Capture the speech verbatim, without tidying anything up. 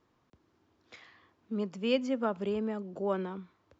медведи во время гона